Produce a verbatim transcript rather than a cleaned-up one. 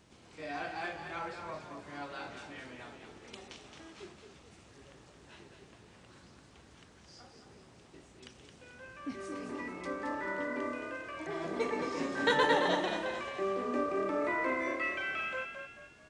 Okay, I, I'm not responsible for how loud this may or may not be.